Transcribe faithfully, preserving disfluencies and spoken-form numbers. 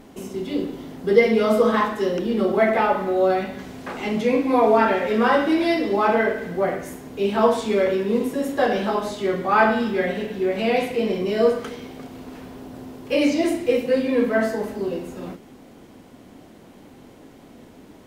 to do. But then you also have to, you know, work out more and drink more water. In my opinion, water works. It helps your immune system, it helps your body, your, your hair, skin, and nails. It's just, it's the universal fluid. So.